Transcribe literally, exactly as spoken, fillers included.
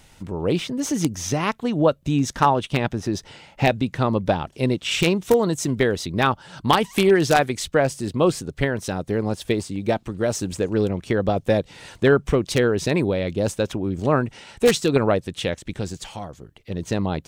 Liberation. This is exactly what these college campuses have become about, and it's shameful and it's embarrassing. Now, my fear, as I've expressed, is most of the parents out there, and let's face it, you got progressives that really don't care about that. They're pro-terrorists anyway, I guess. That's what we've learned. They're still going to write the checks because it's Harvard and it's M I